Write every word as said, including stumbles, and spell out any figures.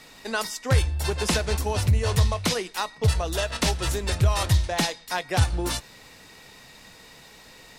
And I'm straight with the seven-course meal on my plate. I put my leftovers in the dog's bag. I got moves.